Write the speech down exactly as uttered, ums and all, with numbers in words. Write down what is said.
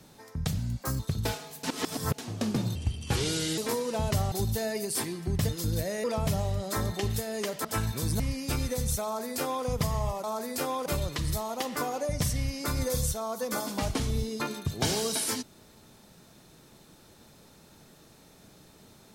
Oh là là, bouteille sur bouteille, oh là là, bouteille. Nous n'idem salino le va, salino le va, nous n'adam pas d'ici, le sa de mamati. Aussi.